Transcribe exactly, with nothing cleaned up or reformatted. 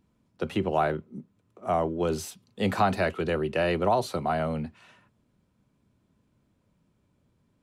the people I uh, was in contact with every day, but also my own